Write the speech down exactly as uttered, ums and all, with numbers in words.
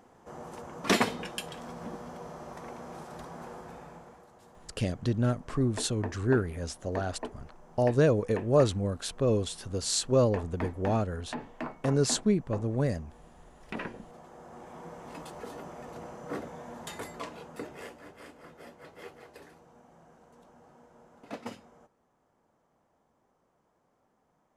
Camp did not prove so dreary as the last one, although it was more exposed to the swell of the big waters and the sweep of the wind.